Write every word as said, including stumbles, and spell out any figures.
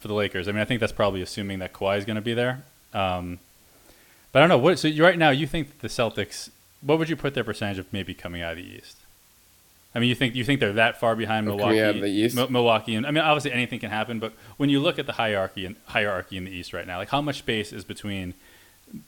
for the Lakers. I mean, I think that's probably assuming that Kawhi is going to be there. Um, but I don't know. What. So you, right now, you think the Celtics, what would you put their percentage of maybe coming out of the East? I mean, you think you think they're that far behind oh, Milwaukee? Out of the East? M- Milwaukee, and I mean, obviously anything can happen. But when you look at the hierarchy and hierarchy in the East right now, like how much space is between